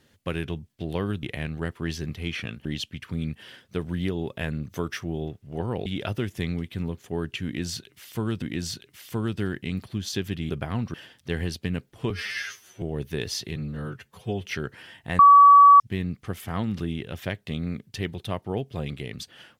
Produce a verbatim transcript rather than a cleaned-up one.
but it'll blur the and representation between the real and virtual world. The other thing we can look forward to is further is further inclusivity of the boundary. There has been a push for this in nerd culture, and been profoundly affecting tabletop role-playing games.